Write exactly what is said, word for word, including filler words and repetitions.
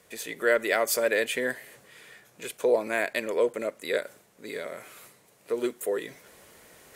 So you grab the outside edge here, just pull on that, and it'll open up the uh, the uh, the loop for you.